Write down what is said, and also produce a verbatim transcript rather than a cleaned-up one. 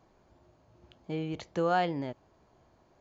виртуальная